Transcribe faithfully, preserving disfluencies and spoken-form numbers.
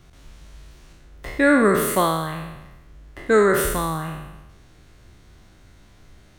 Purify, purify.